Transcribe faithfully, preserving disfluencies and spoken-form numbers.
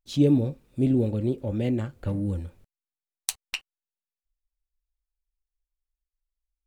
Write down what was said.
chiemo miluongo ni omena kawuono